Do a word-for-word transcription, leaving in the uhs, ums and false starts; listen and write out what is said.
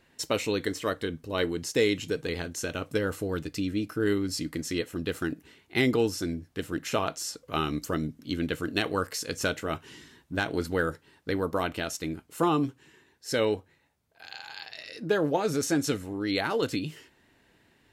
specially constructed plywood stage that they had set up there for the T V crews. You can see it from different angles and different shots um, from even different networks, et cetera. That was where they were broadcasting from. So uh, there was a sense of reality